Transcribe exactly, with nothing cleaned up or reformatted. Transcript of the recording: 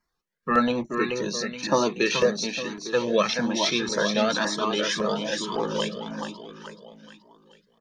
Running fridges, televisions, and washing machines are not as unusual as one might.